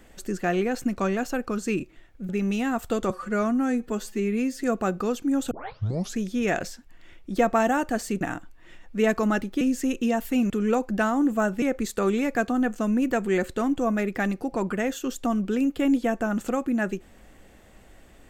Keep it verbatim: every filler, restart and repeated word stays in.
της Γαλλίας Νικολά Σαρκοζή. Πανδημία αυτό το χρόνο υποστηρίζει ο Παγκόσμιος Οργανισμός Υγείας. Για παράταση να διακομματικίζει η Αθήνα του lockdown, βαδεί επιστολή εκατόν εβδομήντα βουλευτών του Αμερικανικού Κογκρέσου στον Μπλίνκεν για τα ανθρώπινα δικαιώματα.